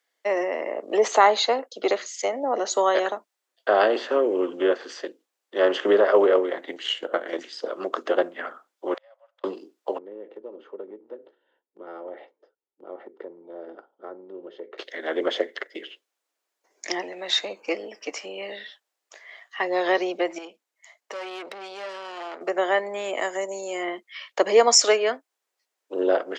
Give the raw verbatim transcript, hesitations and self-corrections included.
آآ لسه عايشة، كبيرة في السِن والّا صغيّرة؟ عايشة وكبيرة في السِن، يعني مش كبيرة أوي، أوي يعني مش يعني لسه ممكن تغنّي وليها برضه أغنية كده مشهورة جدًا مع واحد، مع واحد كان عنده مشاكل، يعني عليه مشاكل كتير. عليه مشاكل كتير، حاجة غريبة دي. طيب هي بتغنّي أغاني طَب هي مصرية؟ لأ مش